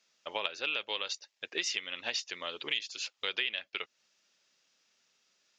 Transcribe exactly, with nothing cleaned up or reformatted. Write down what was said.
Vale selle poolest, et esimene on hästi mõeldud unistus, aga teine bürokraatlik.